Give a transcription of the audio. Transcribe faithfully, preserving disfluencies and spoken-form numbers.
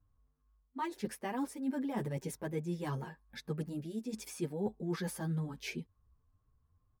Мальчик старался не выглядывать из-под одеяла, чтобы не видеть всего ужаса ночи.